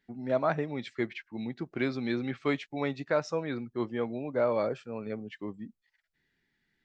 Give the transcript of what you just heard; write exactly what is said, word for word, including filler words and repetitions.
me amarrei muito, fiquei, tipo, muito preso mesmo, e foi, tipo, uma indicação mesmo, que eu vi em algum lugar, eu acho, não lembro onde que eu vi.